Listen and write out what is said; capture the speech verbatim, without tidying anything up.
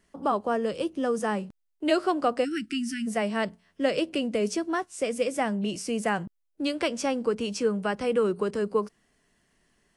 bỏ qua lợi ích lâu dài. Nếu không có kế hoạch kinh doanh dài hạn, lợi ích kinh tế trước mắt sẽ dễ dàng bị suy giảm. Những cạnh tranh của thị trường và thay đổi của thời cuộc